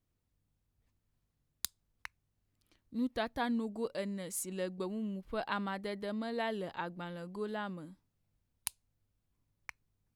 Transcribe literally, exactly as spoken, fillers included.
Nutata nogo ene si le gbemumu ƒe amadede me la le agbalẽgo la me.